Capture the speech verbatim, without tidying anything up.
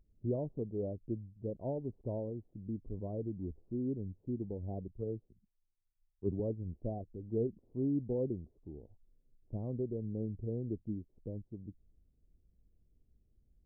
He also directed that all the scholars should be provided with food and suitable habitation. It was, in fact, a great free boarding school, founded and maintained at the expense of the